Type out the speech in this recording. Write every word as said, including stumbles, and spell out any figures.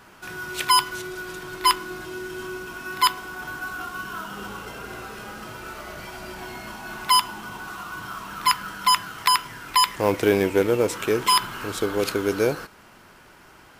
Am trei nivele la sketch, cum se poate vedea.